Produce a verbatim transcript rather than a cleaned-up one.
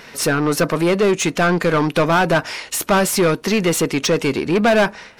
Zapovjedajući tankerom Tovada spasio trideset četiri ribara,